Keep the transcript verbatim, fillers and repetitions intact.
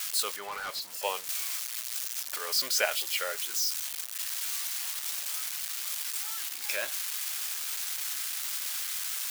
So if you want to have some fun, throw some satchel charges. Okay.